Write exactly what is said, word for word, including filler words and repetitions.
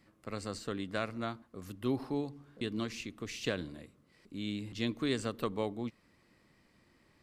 Praca solidarna w duchu jedności kościelnej. I dziękuję za to Bogu.